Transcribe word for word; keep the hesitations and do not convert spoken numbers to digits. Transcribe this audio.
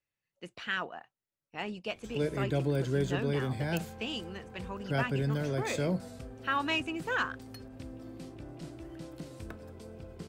There's power. Okay, you get to be Split excited. A double-edged razor blade in half. This thing that's been holding Drop you back it in there true. Like so. How amazing is that?